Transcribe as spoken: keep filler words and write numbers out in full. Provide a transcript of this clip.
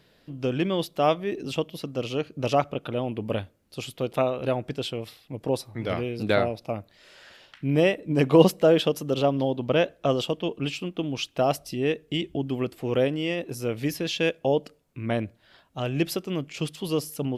Дали ме остави, защото се държах, държах прекалено добре. Също той това реално питаше в въпроса. Да. Дали за това да. Оставя. Не, не го остави, защото се държа много добре, а защото личното му щастие и удовлетворение зависеше от мен. А липсата на чувство за само,